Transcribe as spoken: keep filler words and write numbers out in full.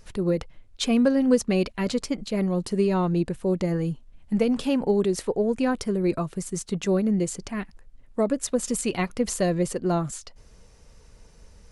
Afterward, Chamberlain was made Adjutant General to the army before Delhi, and then came orders for all the artillery officers to join in this attack. Roberts was to see active service at last.